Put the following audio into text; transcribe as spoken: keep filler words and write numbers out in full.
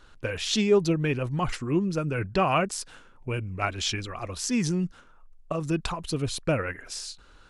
Their shields are made of mushrooms, and their darts, when radishes are out of season, of the tops of asparagus.